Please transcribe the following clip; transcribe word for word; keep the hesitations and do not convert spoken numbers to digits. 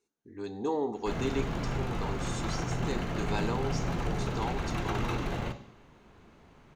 Le nombre d'électrons dans le sous-système de valence est constante pendant